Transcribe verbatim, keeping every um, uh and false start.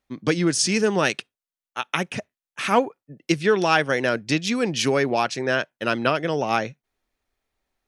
but you would see them like, I, I how, if you're live right now, did you enjoy watching that? And I'm not going to lie.